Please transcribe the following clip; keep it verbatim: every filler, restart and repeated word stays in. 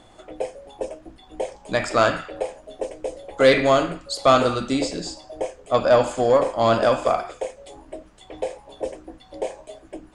Next line. Grade one spondylolisthesis of L four on L five.